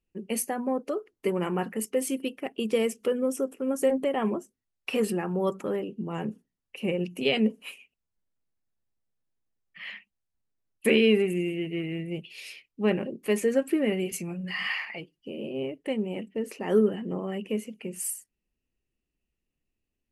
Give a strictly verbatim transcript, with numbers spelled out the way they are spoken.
esta moto de una marca específica y ya después nosotros nos enteramos que es la moto del man que él tiene. Sí, sí, sí, sí, sí, sí. Bueno, pues eso primero decimos, "Nah, hay que tener pues la duda, ¿no? Hay que decir que es